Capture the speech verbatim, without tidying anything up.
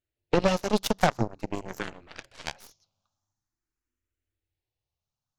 به نظر چه تفاوتی بین زن و مرد هست؟